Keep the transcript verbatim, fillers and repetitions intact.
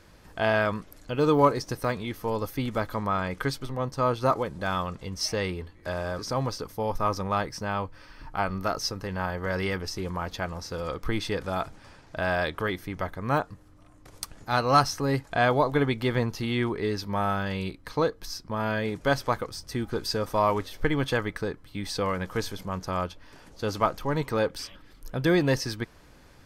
Um, another one is to thank you for the feedback on my Christmas montage. That went down insane. Uh, it's almost at four thousand likes now, and that's something I rarely ever see on my channel, so appreciate that. Uh, great feedback on that. And lastly, uh, what I'm going to be giving to you is my clips, my best Black Ops two clips so far, which is pretty much every clip you saw in the Christmas montage. So there's about twenty clips. I'm doing this is because